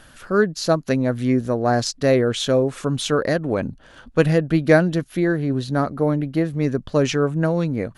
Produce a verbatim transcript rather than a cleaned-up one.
heard something of you the last day or so from Sir Edwin, but had begun to fear he was not going to give me the pleasure of knowing you.